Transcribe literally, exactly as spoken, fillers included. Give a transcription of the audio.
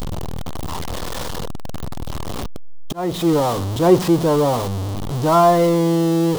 Jai Shri Ram, Jai Sita Ram, Jai